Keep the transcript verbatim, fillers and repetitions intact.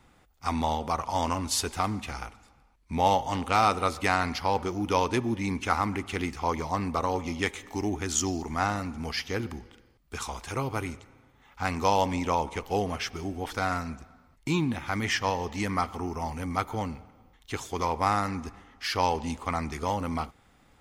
اما بر آنان ستم کرد. ما آنقدر از گنجها به او داده بودیم که حمل کلیدهای آن برای یک گروه زورمند مشکل بود. به خاطر آورید هنگامی را که قومش به او گفتند این همه شادی مغرورانه مکن که خداوند شادی کنندگان مغرور